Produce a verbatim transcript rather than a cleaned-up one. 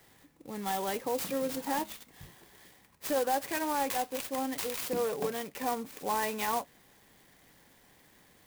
when my leg holster was attached. So that's kind of why I got this one, is so it wouldn't come flying out.